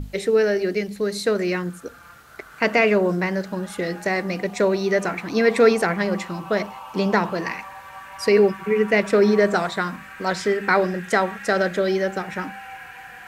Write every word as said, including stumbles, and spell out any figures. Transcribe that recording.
也是为了有点作秀的样子。他带着我们班的同学在每个周一的早上，因为周一早上有晨会，领导会来，所以我们就是在周一的早上，老师把我们叫叫到周一的早上，